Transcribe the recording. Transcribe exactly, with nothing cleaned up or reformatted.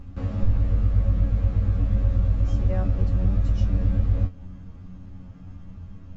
сериал пять минут тишины.